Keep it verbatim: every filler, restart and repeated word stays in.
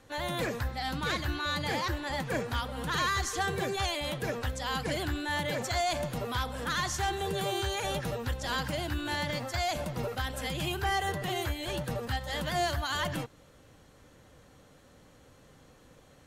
ለማል ማለም ማጉና ሸምኜ ምርጫ ግመርጬ ማጉና ሸምኜ ምርጫ ግመርጬ ባንተ ይመርብኝ በጥበብ